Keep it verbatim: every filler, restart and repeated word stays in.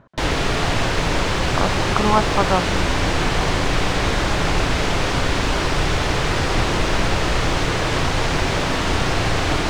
Открывать пожалуйста.